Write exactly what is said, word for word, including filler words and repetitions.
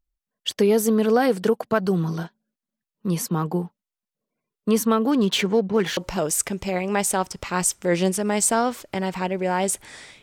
что я замерла и вдруг подумала: не смогу. Не смогу ничего больше. Posts comparing myself to past versions of myself, and I've had to realize